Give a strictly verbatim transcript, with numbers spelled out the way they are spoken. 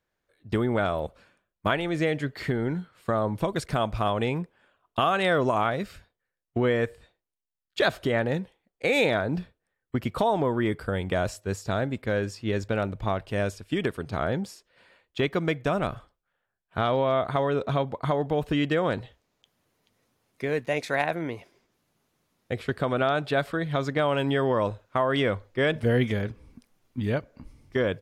Doing well. My name is Andrew Kuhn from Focus Compounding, on air live with Geoff Gannon, and we could call him a reoccurring guest this time because he has been on the podcast a few different times. Jacob McDonough. How uh, how are how how are both of you doing? Good. Thanks for having me. Thanks for coming on, Jeffrey. How's it going in your world? How are you? Good? Very good. Yep. Good.